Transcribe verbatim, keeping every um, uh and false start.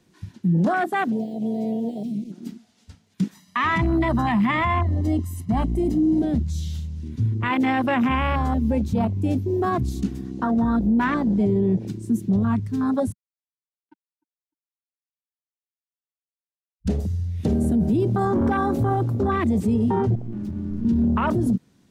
was of lovely. I never had expected much. I never have rejected much. I want my dinner, some smart conversation. Some people go for quantity, others